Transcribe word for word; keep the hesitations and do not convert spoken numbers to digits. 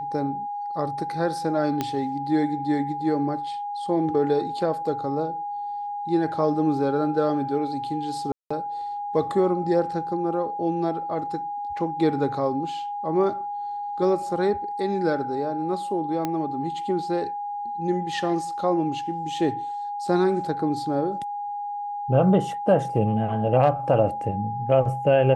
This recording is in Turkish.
Gerçekten artık her sene aynı şey. Gidiyor gidiyor gidiyor maç. Son böyle iki hafta kala yine kaldığımız yerden devam ediyoruz. İkinci sırada. Bakıyorum diğer takımlara, onlar artık çok geride kalmış. Ama Galatasaray hep en ileride. Yani nasıl oluyor anlamadım. Hiç kimsenin bir şansı kalmamış gibi bir şey. Sen hangi takımlısın abi? Ben Beşiktaşlıyım yani rahat taraftayım. Galatasaray'la